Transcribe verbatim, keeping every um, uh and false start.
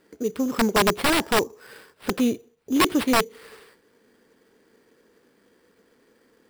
mit publikum rykke tættere på, fordi lige pludselig